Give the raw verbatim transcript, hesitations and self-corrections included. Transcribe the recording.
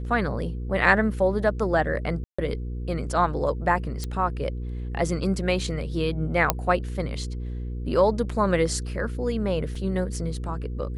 Finally, when Adam folded up the letter and put it in its envelope back in his pocket, as an intimation that he had now quite finished, the old diplomatist carefully made a few notes in his pocketbook.